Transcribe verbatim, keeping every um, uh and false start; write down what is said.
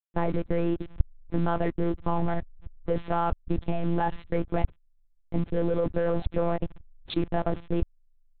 By degrees, the mother grew calmer. The sobs became less frequent. And to little girl's joy, she fell asleep.